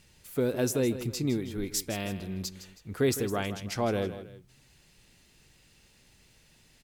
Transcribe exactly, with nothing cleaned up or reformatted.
for as they continue to expand and increase their range and try to